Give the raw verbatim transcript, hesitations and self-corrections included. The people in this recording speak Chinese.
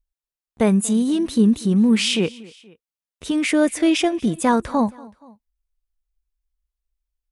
本集音频题目是：听说催生比较痛。